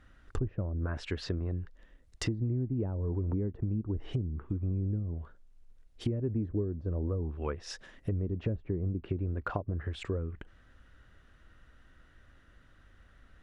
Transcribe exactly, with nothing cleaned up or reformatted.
Push on, Master Simeon. 'Tis near the hour when we are to meet with him whom you know." He added these words in a low voice, and made a gesture indicating the Copmanhurst road.